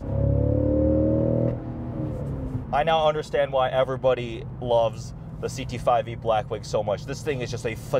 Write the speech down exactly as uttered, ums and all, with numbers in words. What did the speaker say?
I now understand why everybody loves the C T five E Blackwing so much. This thing is just a phenomenal